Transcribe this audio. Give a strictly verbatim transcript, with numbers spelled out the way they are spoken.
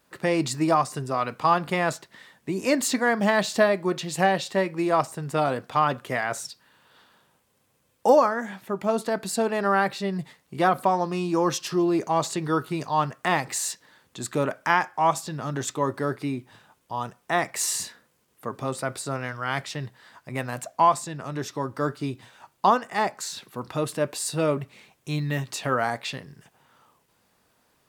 page, The Austin's Audit Podcast, the Instagram hashtag, which is hashtag The Austin's Audit Podcast. Or, for post-episode interaction, you gotta follow me, yours truly, Austin Gehrke, on X. Just go to at Austin underscore Gehrke on X for post-episode interaction. Again, that's Austin underscore Gehrke on X for post-episode interaction.